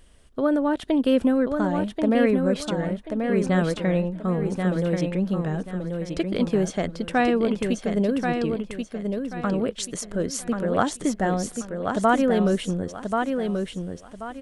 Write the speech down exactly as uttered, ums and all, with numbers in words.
But when the watchman gave no reply, the, the merry no roisterer, the merry who was now returning home from a noisy drinking bout, took it into his head to try what a tweak of the nose would do, on which the supposed sleeper lost his balance, the body lay motionless, the body lay motionless, the body